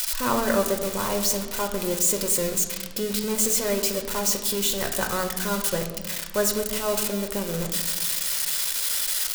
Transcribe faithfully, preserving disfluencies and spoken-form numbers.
power over the lives and property of citizens deemed necessary to the prosecution of the armed conflict was withheld from the government.